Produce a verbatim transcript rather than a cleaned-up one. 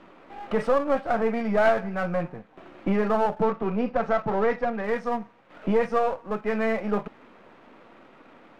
que son nuestras debilidades finalmente. Y de los oportunistas se aprovechan de eso, y eso lo tiene y lo